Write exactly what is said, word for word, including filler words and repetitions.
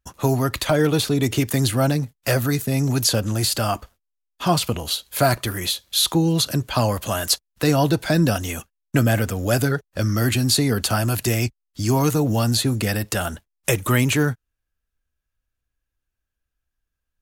who work tirelessly to keep things running, everything would suddenly stop. Hospitals, factories, schools, and power plants, they all depend on you. No matter the weather, emergency, or time of day, you're the ones who get it done. At Grainger,